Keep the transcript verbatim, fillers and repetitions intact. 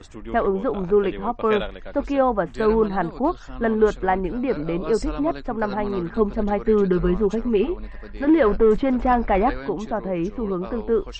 Theo ứng dụng du lịch Hopper, Tokyo và Seoul, Hàn Quốc lần lượt là những điểm đến yêu thích nhất trong năm hai nghìn không trăm hai mươi tư đối với du khách Mỹ. Dữ liệu từ chuyên trang Kayak cũng cho thấy xu hướng tương tự.